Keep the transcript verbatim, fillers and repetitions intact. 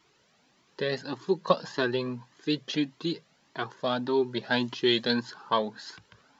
there is a food court selling Fettuccine Alfredo behind Jayden's house